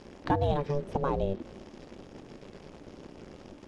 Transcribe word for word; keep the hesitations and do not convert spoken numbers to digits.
ก็ดีนะครับสบายดี